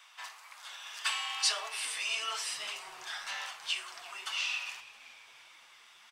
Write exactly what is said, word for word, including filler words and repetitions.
Don't feel a thing you wish.